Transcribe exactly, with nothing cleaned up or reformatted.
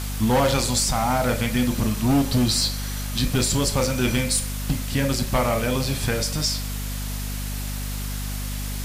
lojas no Saara vendendo produtos, de pessoas fazendo eventos pequenos e paralelos de festas.